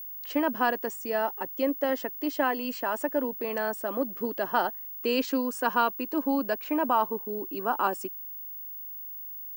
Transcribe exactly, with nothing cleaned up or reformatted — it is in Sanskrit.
दक्षिणभारतस्य अत्यन्तशक्तिशाली शासकरूपेण समुद्भूतः, तेषु सः पितुः दक्षिणबाहुः इव आसीत्।